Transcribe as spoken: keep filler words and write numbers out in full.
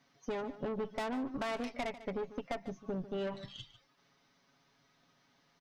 indicaron varias características distintivas.